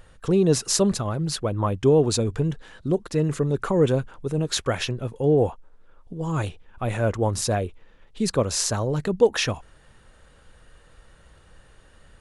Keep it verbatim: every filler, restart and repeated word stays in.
Cleaners sometimes, when my door was opened, looked in from the corridor with an expression of awe. "Why," I heard one say, "he's got a cell like a bookshop."